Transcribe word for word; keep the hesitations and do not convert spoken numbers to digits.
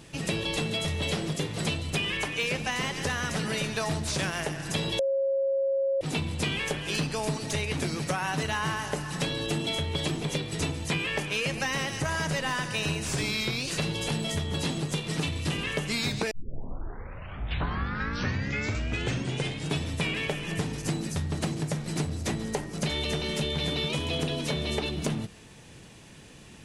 If that diamond ring don't shine, he gon' take it to a private eye. If that private eye can't see, he better.